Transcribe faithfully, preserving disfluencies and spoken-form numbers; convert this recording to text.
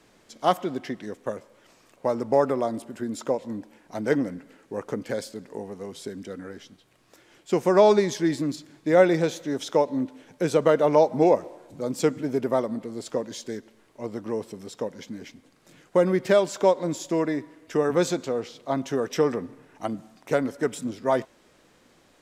after the Treaty of Perth, while the borderlands between Scotland and England were contested over those same generations. So for all these reasons, the early history of Scotland is about a lot more than simply the development of the Scottish state or the growth of the Scottish nation. When we tell Scotland's story to our visitors and to our children, and Kenneth Gibson's right,